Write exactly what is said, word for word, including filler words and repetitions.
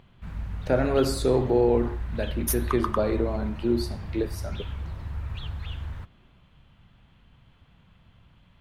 Taran was so bored that he took his biro and drew some glyphs on the